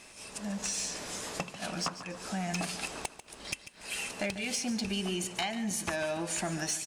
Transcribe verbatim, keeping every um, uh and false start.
That's, that was a good plan. There do seem to be these ends, though, from the